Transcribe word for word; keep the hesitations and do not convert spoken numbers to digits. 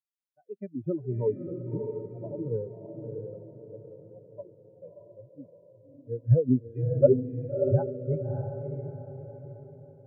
Ja, ik heb hem zelf nog nooit van andere heel nieuw gezicht, leuk. Ja, zeker.